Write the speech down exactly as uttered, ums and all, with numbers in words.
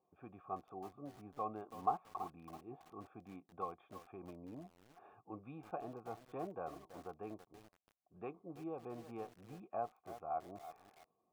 für die Franzosen die Sonne maskulin ist und für die Deutschen feminin? Und wie verändert das Gendern unser Denken? Denken wir, wenn wir die Ärzte sagen,